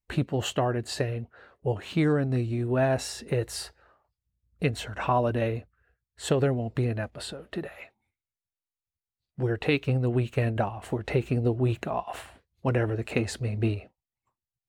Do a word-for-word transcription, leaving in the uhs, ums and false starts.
people started saying, well, here in the U S, it's insert holiday, so there won't be an episode today. We're taking the weekend off. We're taking the week off, whatever the case may be.